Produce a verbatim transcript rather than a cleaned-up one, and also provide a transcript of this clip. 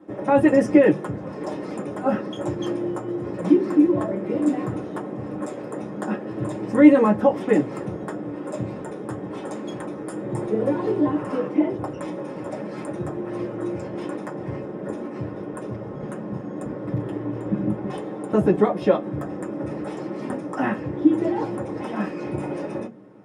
How's it this good? Uh, you, you are a good man. Uh, it's reading my top spin. The round lasted ten. That's a drop shot.